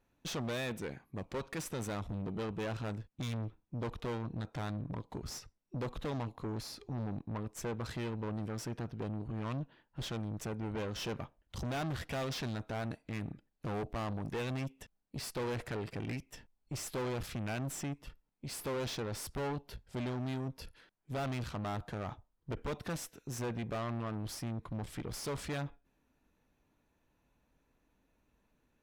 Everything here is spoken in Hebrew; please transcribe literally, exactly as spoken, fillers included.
שומע את זה. בפודקאסט הזה אנחנו נדבר ביחד עם דוקטור נתן מרקוס. דוקטור מרקוס הוא מרצה בכיר באוניברסיטת בן-גוריון, אשר נמצאת בבאר שבע. תחומי המחקר של נתן הם אירופה המודרנית, היסטוריה כלכלית, היסטוריה פיננסית, היסטוריה של הספורט ולאומיות, והמלחמה הקרה. בפודקאסט זה דיברנו על נושאים כמו פילוסופיה,